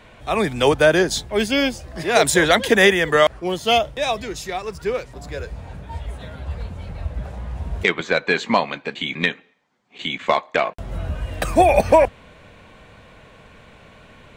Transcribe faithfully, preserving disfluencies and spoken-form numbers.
I don't even know what that is. Are you serious? Yeah, I'm serious. I'm Canadian, bro. Want a shot? Yeah, I'll do a shot. Let's do it. Let's get it. It was at this moment that he knew. He fucked up.